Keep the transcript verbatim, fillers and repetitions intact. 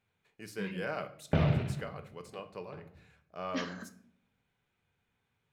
He said, Right. "Yeah, scotch and scotch. What's not to like?" Um